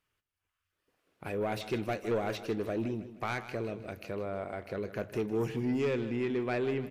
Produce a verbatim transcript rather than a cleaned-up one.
Aí eu acho que ele vai, eu acho que ele vai limpar aquela, aquela, aquela categoria ali, ele vai limpar.